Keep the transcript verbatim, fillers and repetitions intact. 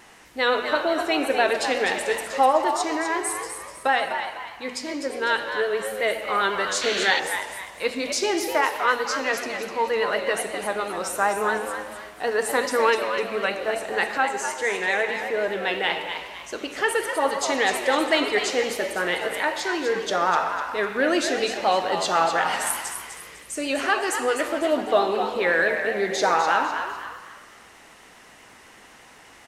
Now, a couple of things about a chin rest. It's called a chin rest, but your chin does not really sit on the chin rest. If your chin sat on the chin rest, you'd be holding it like this if you had one of those side ones. As the center one, it would be like this, and that causes strain. I already feel it in my neck. So because it's called a chin rest, don't think your chin sits on it. It's actually your jaw. It really should be called a jaw rest. So you have this wonderful little bone here in your jaw.